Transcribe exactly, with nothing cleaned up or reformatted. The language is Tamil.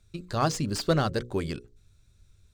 காசி விஸ்வநாதர் கோயில்